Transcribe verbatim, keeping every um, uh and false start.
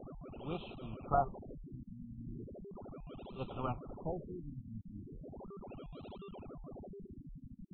wish and trust the correct person.